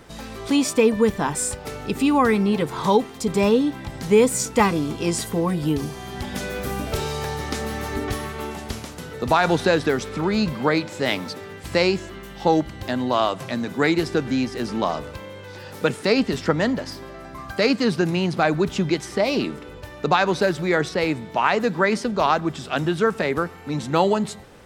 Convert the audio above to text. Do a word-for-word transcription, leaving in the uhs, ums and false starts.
Please stay with us. If you are in need of hope today, this study is for you. The Bible says there's three great things: faith, hope, and love. And the greatest of these is love. But faith is tremendous. Faith is the means by which you get saved. The Bible says we are saved by the grace of God, which is undeserved favor, means no one's